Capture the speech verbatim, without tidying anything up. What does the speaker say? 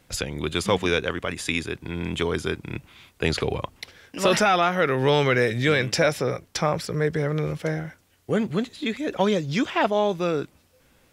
But just hopefully that everybody sees it and enjoys it and things go well. So, Tyler, I heard a rumor that you and Tessa Thompson may be having an affair. When when did you hear? Oh, yeah, you have all the